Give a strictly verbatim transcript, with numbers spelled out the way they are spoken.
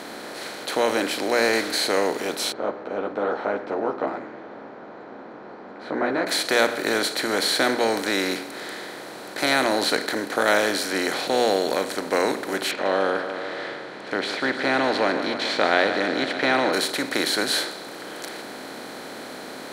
twelve inch leg, so it's up at a better height to work on. So my next step is to assemble the panels that comprise the hull of the boat, which are, there's three panels on each side, and each panel is two pieces.